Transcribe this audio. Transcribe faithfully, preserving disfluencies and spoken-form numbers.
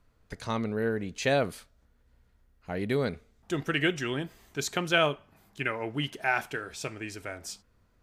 the common rarity, Chev. How you doing? Doing pretty good, Julian. This comes out, you know, a week after some of these events.